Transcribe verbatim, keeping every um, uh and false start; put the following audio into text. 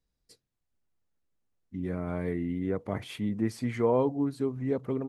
E aí, a partir desses jogos, eu vi a programação